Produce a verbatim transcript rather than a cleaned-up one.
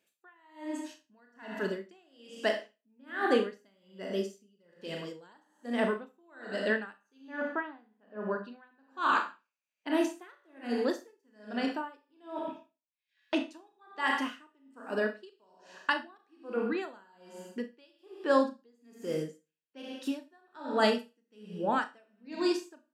friends, more time for their days, but now they were saying that they see their family less than ever before, that they're not seeing their friends, that they're working around the clock. And I sat there and I listened to them and I thought, you know, I don't want that to happen for other people. I want people to realize that they can build businesses that give them a life that they want, that really support